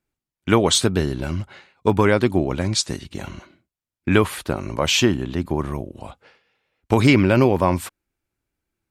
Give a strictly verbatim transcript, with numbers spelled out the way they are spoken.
låste bilen och började gå längs stigen. Luften var kylig och rå. På himlen ovanför